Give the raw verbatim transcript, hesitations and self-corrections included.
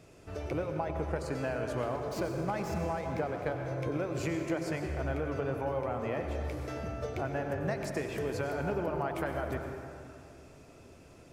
A little microcress in there as well, so nice and light and delicate, a little jus dressing and a little bit of oil around the edge. And then the next dish was uh, another one of my trademark dishes.